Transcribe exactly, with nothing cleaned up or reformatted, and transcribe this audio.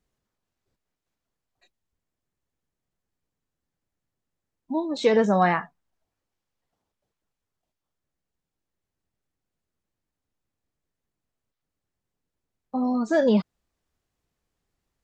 哦，学的什么呀？哦，是你